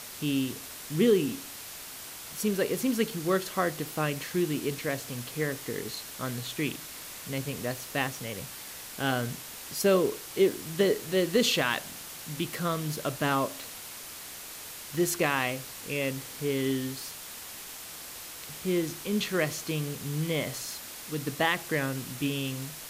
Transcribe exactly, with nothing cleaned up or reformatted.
he really seems like it seems like he works hard to find truly interesting characters on the street, and I think that's fascinating. Um, so it, the the this shot becomes about this guy and his his interestingness, with the background being